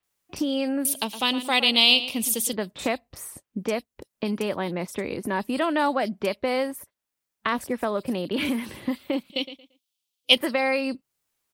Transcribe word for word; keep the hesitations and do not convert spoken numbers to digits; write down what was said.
teens, a fun Friday night consisted of chips, dip, and Dateline mysteries. Now, if you don't know what dip is, ask your fellow Canadian. It's a very